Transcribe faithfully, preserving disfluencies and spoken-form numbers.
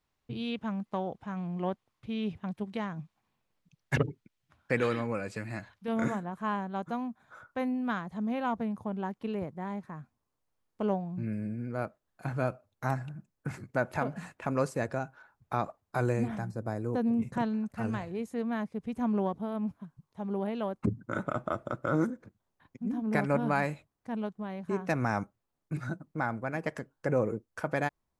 พี่พังโต๊ะพังรถพี่พังทุกอย่างเคยโดนมาหมดแล้วใช่ไหมฮะโดนมาหมดแล้วค่ะเราต้องเป็นหมาทำให้เราเป็นคนละกิเลสได้ค่ะปลงอืมแบบอ่ะแบบอ่ะแบบทเออำทำรถเสียก็เอาเอาเลยนะตามสบายลูกจนคันคันใหม่เอาเลย ที่ซื้อมาคือพี่ทำรั้วเพิ่มค่ะทำรั้วให้รถ ต้องทำรั้กันรถไว้วเพิ่มกันรถไว้ค่ะ ที่แต่หมาหมามันก็น่าจะกระโดดเข้าไปได้